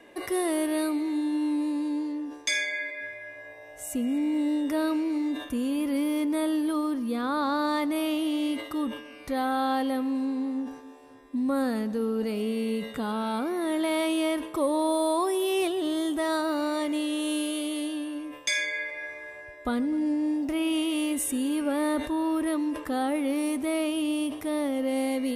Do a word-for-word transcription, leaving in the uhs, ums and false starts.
சிங்கம் திருநல்லூர் யானை குற்றாலம் மதுரை காளையர் கோயில்தானே பன்றி சிவபுரம் கழுதை கரவி